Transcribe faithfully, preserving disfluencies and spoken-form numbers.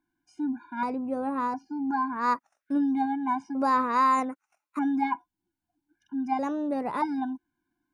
Subhan jawab subhan nun jawab subhan hamzah hamzah lam dur alam